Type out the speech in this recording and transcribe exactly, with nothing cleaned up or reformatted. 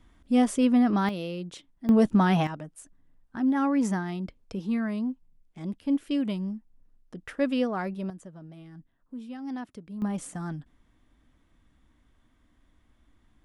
Yes, even at my age, and with my habits, I'm now resigned to hearing and confuting the trivial arguments of a man who's young enough to be my son.